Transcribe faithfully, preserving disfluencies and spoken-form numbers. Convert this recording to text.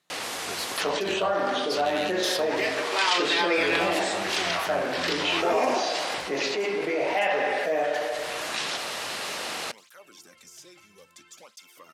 Well, two sermons, because I anticipate this very event having to preach twice. It's getting to be a habit that